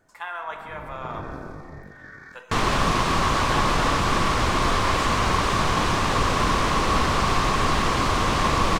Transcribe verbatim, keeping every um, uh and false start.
It's kind of like you have um, the...